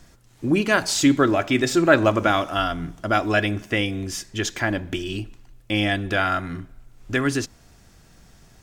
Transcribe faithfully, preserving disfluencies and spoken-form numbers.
We got super lucky. This is what I love about um, about letting things just kind of be. And um, there was this